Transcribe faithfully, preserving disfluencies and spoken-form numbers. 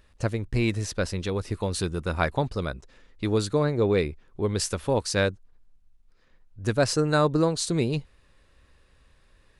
Having paid his passenger what he considered a high compliment, he was going away, where Mister Fogg said, "The vessel now belongs to me."